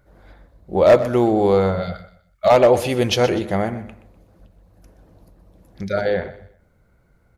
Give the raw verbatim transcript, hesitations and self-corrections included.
وقبله اه آه، لا، وفي بن شرقي كمان. ده هي.